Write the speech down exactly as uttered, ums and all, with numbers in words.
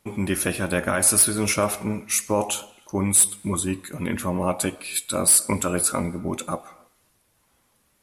Die Fächer der Geisteswissenschaften, Sport, Kunst, Musik und Informatik das Unterrichtsangebot ab.